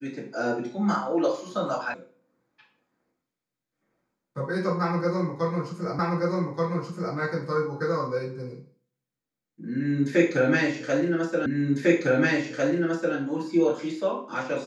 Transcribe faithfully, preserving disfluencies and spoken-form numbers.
بتبقى بتكون معقولة خصوصًا لو ح طب إيه، طب نعمل جدول مقارنة ونشوف الأ نعمل جدول مقارنة ونشوف الأماكن طيب وكده والّا إيه الدنيا؟ إمم، فكرة ماشي، خلّينا مثلًا إمم، فكرة ماشي، خلّينا مثلًا نقول سيوة رخيصة عشر